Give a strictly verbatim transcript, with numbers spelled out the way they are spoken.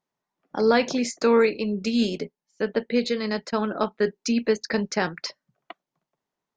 "A likely story, indeed," said the Pigeon in a tone of the deepest contempt.